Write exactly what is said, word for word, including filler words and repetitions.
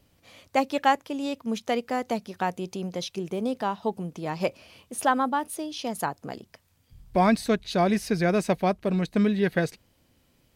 तहकीकात के लिए एक मुश्तरका तहकीकाती टीम तश्कील देने का हुक्म दिया है। इस्लामाबाद से शहजाद मलिक। पाँच सौ चालीस से ज़्यादा सफ़ात पर मुश्तमिल ये फैसला